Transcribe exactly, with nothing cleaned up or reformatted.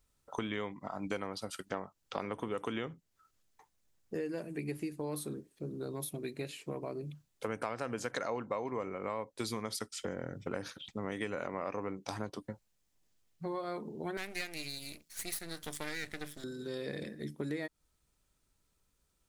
كل يوم عندنا مثلا في الجامعة، انتوا عندكم بيبقى كل يوم؟ إيه لا، بيبقى فيه فواصل في النص، ما بيجاش ورا بعضين. طب انت عامة بتذاكر أول بأول ولا لا بتزنق نفسك في في الآخر لما يجي لما يقرب الامتحانات وكده؟ هو وانا عندي يعني في سنة رفاهية كده في ال- الكلية.